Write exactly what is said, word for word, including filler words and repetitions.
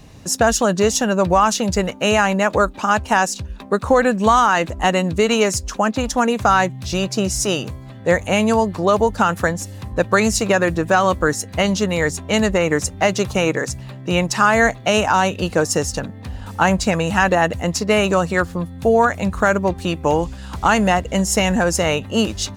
A special edition of the Washington A I Network podcast recorded live at NVIDIA's twenty twenty-five G T C, their annual global conference that brings together developers, engineers, innovators, educators, the entire A I ecosystem. I'm Tammy Haddad, and today you'll hear from four incredible people I met in San Jose, each